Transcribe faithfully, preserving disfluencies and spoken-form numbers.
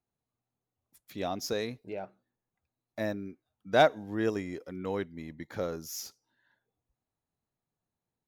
fiance. Yeah. And that really annoyed me because